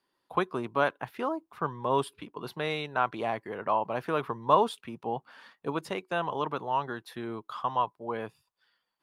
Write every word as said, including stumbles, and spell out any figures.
quickly, but I feel like for most people, this may not be accurate at all, but I feel like for most people, it would take them a little bit longer to come up with